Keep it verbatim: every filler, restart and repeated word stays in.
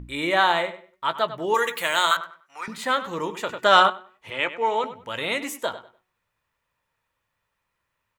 ए. आय. आतां बोर्ड खेळांत मनशांक हरोवंक शकता हें पळोवन बरें दिसता.